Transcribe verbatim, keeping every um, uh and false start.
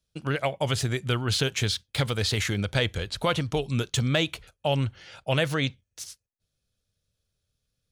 obviously the, the researchers cover this issue in the paper. It's quite important that to make on on every